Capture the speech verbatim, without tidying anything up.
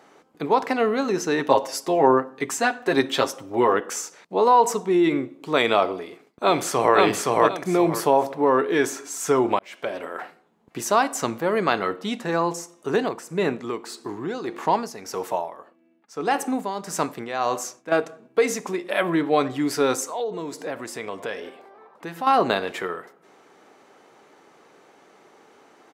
And what can I really say about the store, except that it just works, while also being plain ugly. I'm sorry, I'm sorry, but GNOME software is so much better. Besides some very minor details, Linux Mint looks really promising so far. So let's move on to something else that basically everyone uses almost every single day. The file manager.